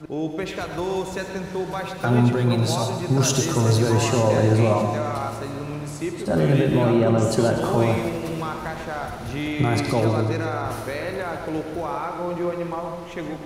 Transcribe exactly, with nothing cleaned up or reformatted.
O pescador se atentou bastante I'm bringing some mustard colours very shortly as well. Just adding a bit more yellow to that colour. Nice golden.